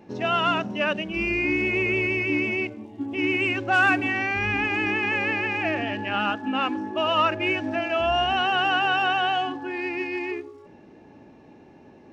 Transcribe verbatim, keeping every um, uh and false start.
Сейчас те дни и заменят нам скорби слез.